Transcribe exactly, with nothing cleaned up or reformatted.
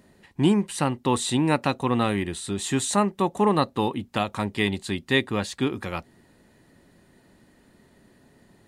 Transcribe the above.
妊婦さんと新型コロナウイルス、出産とコロナといった関係について詳しく伺って